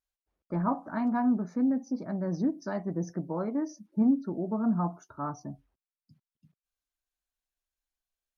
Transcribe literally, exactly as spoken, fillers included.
Der Haupteingang befindet sich an der Südseite des Gebäudes hin zur Oberen Hauptstraße.